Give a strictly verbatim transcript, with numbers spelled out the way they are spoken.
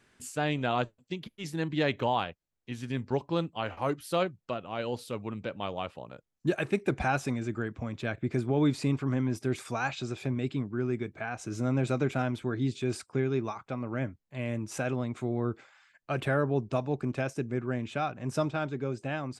saying that, I think he's an N B A guy. Is it in Brooklyn? I hope so, but I also wouldn't bet my life on it. Yeah, I think the passing is a great point, Jack, because what we've seen from him is there's flashes of him making really good passes. And then there's other times where he's just clearly locked on the rim and settling for a terrible double contested mid-range shot. And sometimes it goes down.